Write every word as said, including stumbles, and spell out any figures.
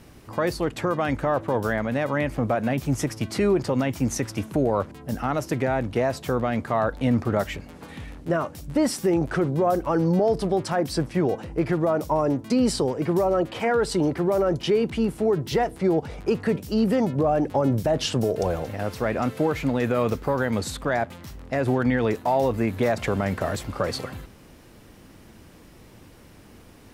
Chrysler turbine car program, and that ran from about nineteen sixty-two until nineteen sixty-four, an honest-to-God gas turbine car in production. Now, this thing could run on multiple types of fuel. It could run on diesel, it could run on kerosene, it could run on J P four jet fuel, it could even run on vegetable oil. Yeah, that's right. Unfortunately, though, the program was scrapped, as were nearly all of the gas turbine cars from Chrysler.